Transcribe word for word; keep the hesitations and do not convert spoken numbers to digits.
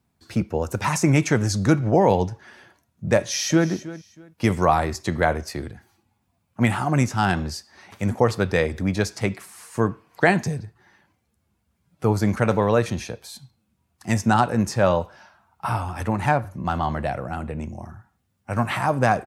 people. It's the passing nature of this good world that should give rise to gratitude. I mean, how many times in the course of a day do we just take for granted those incredible relationships? And it's not until, oh, I don't have my mom or dad around anymore. I don't have that